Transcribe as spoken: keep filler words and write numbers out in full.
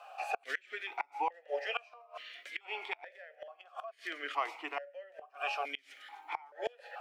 سفارش بدید از بار موجودشون، یا اینکه اگر ماهی خاصی رو میخواید که در بار موجودشون نیست هر روز